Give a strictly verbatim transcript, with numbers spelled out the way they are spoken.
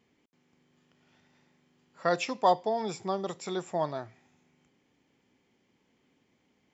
хочу пополнить номер телефона